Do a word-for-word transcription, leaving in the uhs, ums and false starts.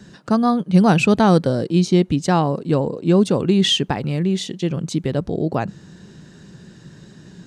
刚刚田管说到的一些比较有悠久历史、百年历史这种级别的博物馆，